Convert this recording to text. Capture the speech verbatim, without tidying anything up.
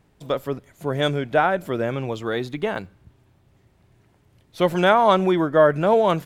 but for, for him who died for them and was raised again. So from now on we regard no one